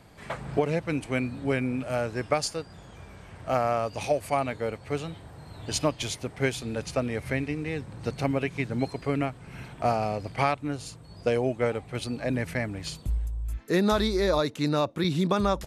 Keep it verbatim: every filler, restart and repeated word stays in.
What happens when, when uh, they're busted? Uh, the whole whānau go to prison. It's not just the person that's done the offending there, the tamariki, the mokopuna, uh, the partners, they all go to prison and their families. Enari e ai ki ngā prihimana